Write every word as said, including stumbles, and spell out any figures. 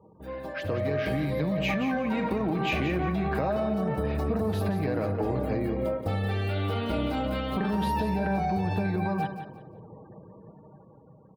Что я жизнь учу не по учебникам, просто я работаю, просто я работаю.